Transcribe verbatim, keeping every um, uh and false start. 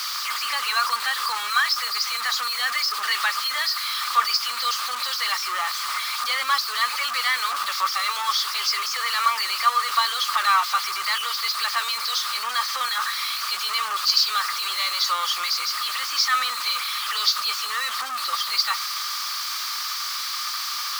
significa que va a contar con más de trescientas unidades repartidas por distintos puntos de la ciudad. Y además, durante el verano, reforzaremos el servicio de La Manga y de Cabo de Palos para facilitar los desplazamientos en una zona que tiene muchísima actividad en esos meses. Y precisamente los diecinueve puntos de esta